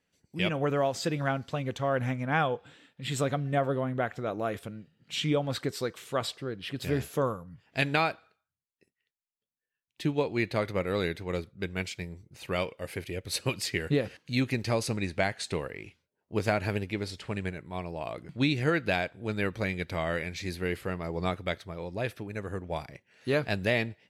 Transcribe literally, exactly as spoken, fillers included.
yep. you know, where they're all sitting around playing guitar and hanging out. And she's like, I'm never going back to that life. And she almost gets like frustrated. She gets yeah. very firm. And not to what we had talked about earlier, to what I've been mentioning throughout our fifty episodes here. Yeah. You can tell somebody's backstory without having to give us a twenty minute monologue. We heard that when they were playing guitar and she's very firm. I will not go back to my old life, but we never heard why. Yeah. And then